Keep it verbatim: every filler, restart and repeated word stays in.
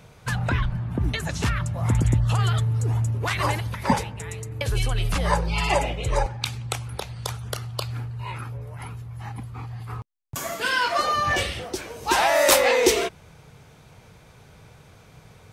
It's a chopper. Hold up. Wait a minute. It's a twenty-two.